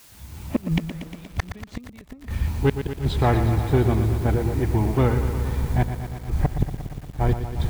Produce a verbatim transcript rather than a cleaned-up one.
Convincing, do you think? We're starting to them that it will work. And